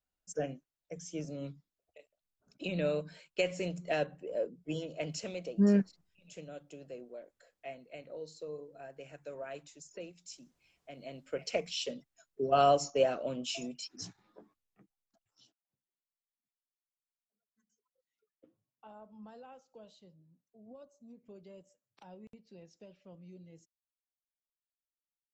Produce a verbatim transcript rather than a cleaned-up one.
excuse me, you know, gets in, uh, being intimidated mm. to not do their work. And, and also uh, they have the right to safety and, and protection whilst they are on duty. Uh, my last question, what new projects are we to expect from UNICEF?